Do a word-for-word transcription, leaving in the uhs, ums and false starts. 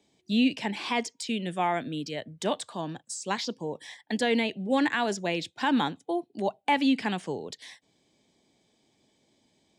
you can head to novaramedia.com slash support and donate one hour's wage per month or whatever you can afford.